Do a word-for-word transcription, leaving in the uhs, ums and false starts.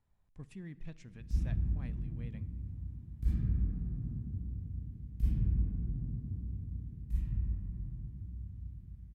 Porfiri Petrovich sat quietly waiting.